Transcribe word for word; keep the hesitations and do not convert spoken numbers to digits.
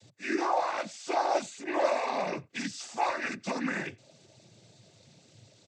You are so small, it's funny to me.